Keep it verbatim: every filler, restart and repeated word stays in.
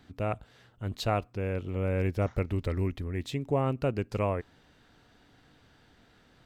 Uncharted Realtà Perduta l'ultimo lì cinquanta, Detroit